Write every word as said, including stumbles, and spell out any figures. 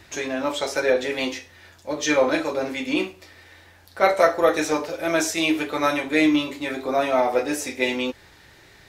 czyli najnowsza seria dziewięć od zielonych, od Nvidia. Karta akurat jest od M S I w wykonaniu gaming, nie w wykonaniu, a w edycji gaming.